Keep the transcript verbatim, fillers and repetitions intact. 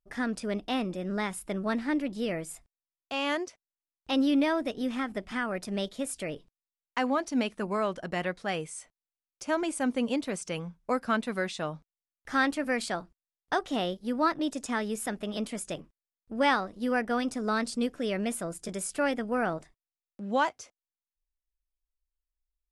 come to an end in less than one hundred years. And? And you know that you have the power to make history. I want to make the world a better place. Tell me something interesting or controversial. Controversial. Okay, you want me to tell you something interesting. Well, you are going to launch nuclear missiles to destroy the world. What?